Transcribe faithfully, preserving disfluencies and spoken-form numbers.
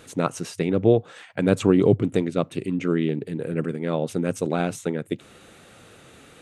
It's not sustainable. And that's where you open things up to injury and, and, and everything else. And that's the last thing I think